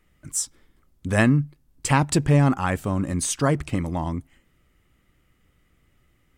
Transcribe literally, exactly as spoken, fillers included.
Then, Tap to Pay on iPhone and Stripe came along,